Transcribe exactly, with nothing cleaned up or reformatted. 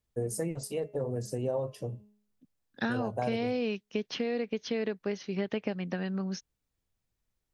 de seis a siete o de seis a ocho de Ah, la ok, tarde. qué chévere, qué chévere. Pues fíjate que a mí también me gusta.